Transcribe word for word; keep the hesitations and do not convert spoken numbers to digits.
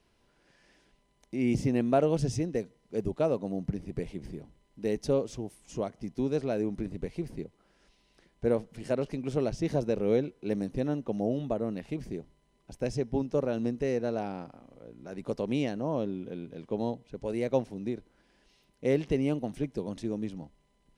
Y sin embargo se siente educado como un príncipe egipcio. De hecho, su, su actitud es la de un príncipe egipcio. Pero fijaros que incluso las hijas de Reuel le mencionan como un varón egipcio. Hasta ese punto realmente era la, la dicotomía, ¿no? El, el, el cómo se podía confundir. Él tenía un conflicto consigo mismo.